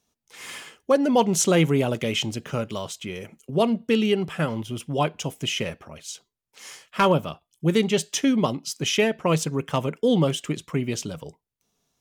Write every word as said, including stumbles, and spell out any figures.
When the modern slavery allegations occurred last year, one billion pounds was wiped off the share price. However, within just two months, the share price had recovered almost to its previous level.